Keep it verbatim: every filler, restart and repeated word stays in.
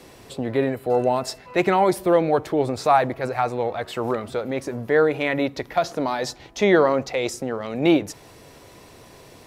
and you're getting it for wants, they can always throw more tools inside because it has a little extra room. So it makes it very handy to customize to your own taste and your own needs.